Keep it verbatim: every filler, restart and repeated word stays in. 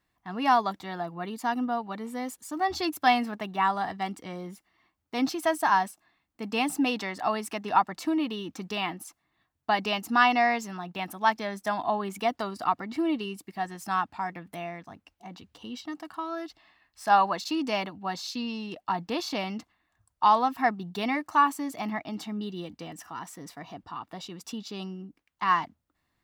And we all looked at her like, what are you talking about? What is this? So then she explains what the gala event is. Then she says to us, the dance majors always get the opportunity to dance, but dance minors and like dance electives don't always get those opportunities because it's not part of their like education at the college. So what she did was she auditioned all of her beginner classes and her intermediate dance classes for hip hop that she was teaching at